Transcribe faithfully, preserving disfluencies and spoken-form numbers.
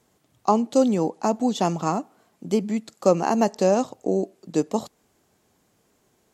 Antonio Abu Jamra débute comme amateur au de Porto.